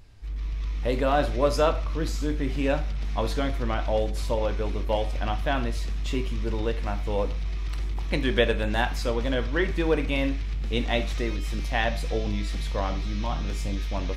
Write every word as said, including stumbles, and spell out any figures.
Hey guys, what's up? Chris Zupa here. I was going through my old Solo Builder vault and I found this cheeky little lick and I thought, I can do better than that. So we're going to redo it again in H D with some tabs, all new subscribers. You might not have seen this one before.